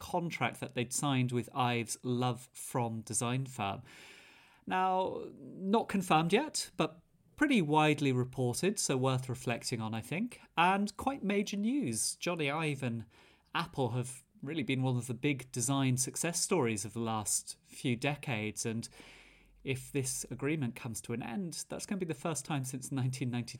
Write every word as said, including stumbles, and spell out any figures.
contract that they'd signed with Ives Love From design firm. Now, not confirmed yet, but pretty widely reported, so worth reflecting on, I think. And quite major news. Jony Ive and Apple have really been one of the big design success stories of the last few decades, and if this agreement comes to an end, that's going to be the first time since nineteen ninety-two